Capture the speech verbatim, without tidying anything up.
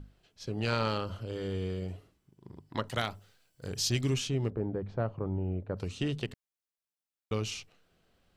σε μια ε, μακρά ε, σύγκρουση με πενηνταεξάχρονη κατοχή και